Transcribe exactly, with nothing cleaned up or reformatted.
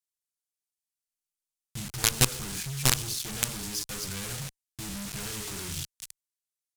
Il pourrait être le futur gestionnaire des espaces verts et d'intérêt écologique.